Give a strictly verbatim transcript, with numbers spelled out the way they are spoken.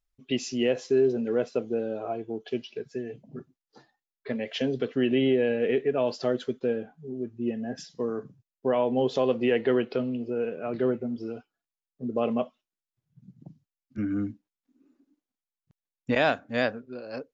P C Ss and the rest of the high voltage, let's say, connections. But really, uh, it, it all starts with the with D M S for for almost all of the algorithms uh, algorithms uh, from the bottom up. Mm-hmm. Yeah, yeah,